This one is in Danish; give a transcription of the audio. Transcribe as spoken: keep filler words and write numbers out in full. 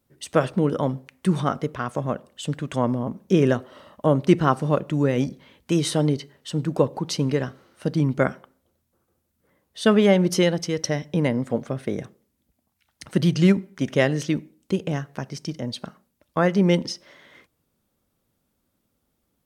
spørgsmålet om du har det parforhold, som du drømmer om, eller om det parforhold, du er i, det er sådan et, som du godt kunne tænke dig for dine børn. Så vil jeg invitere dig til at tage en anden form for affære. For dit liv, dit kærlighedsliv, det er faktisk dit ansvar. Og alt imens